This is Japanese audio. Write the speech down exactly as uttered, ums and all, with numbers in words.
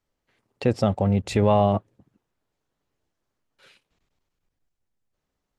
てつさん、こんにちは。